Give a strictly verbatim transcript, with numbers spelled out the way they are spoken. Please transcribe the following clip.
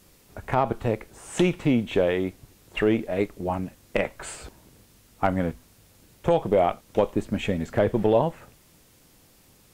a Carbotech C T J three eighty-one X. I'm going to talk about what this machine is capable of,